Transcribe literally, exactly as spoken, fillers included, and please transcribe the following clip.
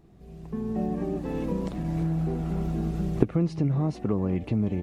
The Princeton Hospital Aid Committee